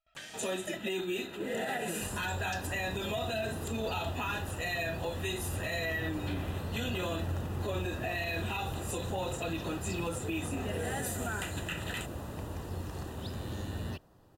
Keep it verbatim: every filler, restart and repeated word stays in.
toys to play with, and that uh, the mothers who are part um, of this um, union can um, have support on a continuous basis. Yes, ma'am.